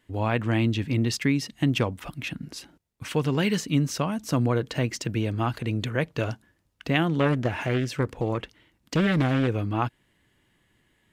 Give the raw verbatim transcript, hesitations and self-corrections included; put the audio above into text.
wide range of industries and job functions. For the latest insights on what it takes to be a marketing director, download the Hays Report, D N A of a Marketing